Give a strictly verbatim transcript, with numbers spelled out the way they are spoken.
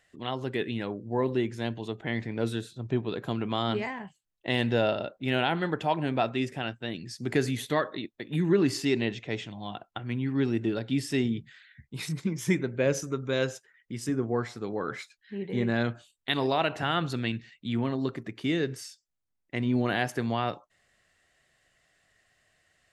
When I look at, you know, worldly examples of parenting, those are some people that come to mind. Yeah. And, uh, you know, and I remember talking to him about these kind of things because you start, you really see it in education a lot. I mean, you really do. Like you see, you see the best of the best, you see the worst of the worst, you, do. you know? And a lot of times, I mean, you want to look at the kids and you want to ask them why,